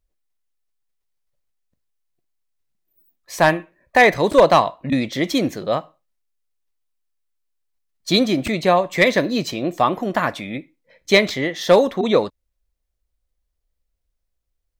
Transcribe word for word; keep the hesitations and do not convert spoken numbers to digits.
三、带头做到履职尽责。紧紧聚焦全省疫情防控大局，坚持守土有